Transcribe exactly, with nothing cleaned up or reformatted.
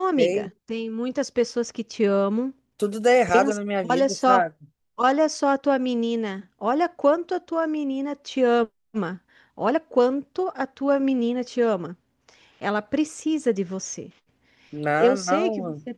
amiga, Sei. tem muitas pessoas que te amam. Tudo dá errado Pensa, na minha olha vida, só, sabe? olha só a tua menina. Olha quanto a tua menina te ama. Olha quanto a tua menina te ama. Ela precisa de você. Eu Não, sei que não, você